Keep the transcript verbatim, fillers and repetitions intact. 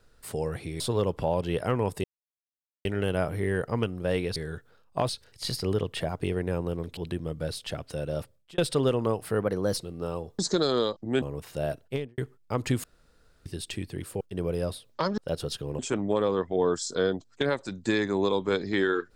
for here. It's a little apology. I don't know if the internet out here, I'm in Vegas here. Also, it's just a little choppy every now and then. I'll do my best to chop that up. Just a little note for everybody listening, though. Just gonna min- on with that. Andrew, I'm two. Is two three four. Anybody else? I'm just That's what's going on. Mention one other horse, and gonna have to dig a little bit here.